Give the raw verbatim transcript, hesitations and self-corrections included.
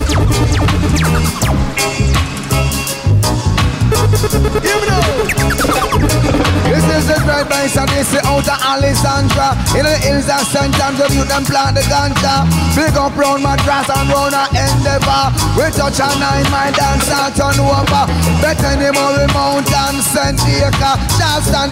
This is the drive-by, so this is out of Alexandra. In the hills of Saint John's, the youth them plant the ganja. Big up round Madras and round a Endeavour. We touch a nine mile dance and turn over. Better name of the mountain, Saint Acre. Charleston